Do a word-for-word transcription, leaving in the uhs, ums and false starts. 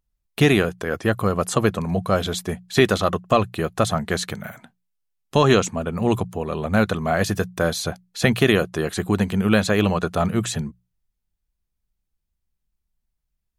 Kirjoittajat jakoivat sovitun mukaisesti siitä saadut palkkiot tasan keskenään. Pohjoismaiden ulkopuolella näytelmää esitettäessä sen kirjoittajaksi kuitenkin yleensä ilmoitetaan yksin